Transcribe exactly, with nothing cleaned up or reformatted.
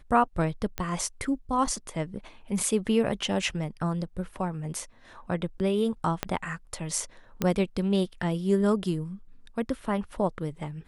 proper to pass too positive and severe a judgment on the performance or the playing of the actors, whether to make a eulogium or to find fault with them.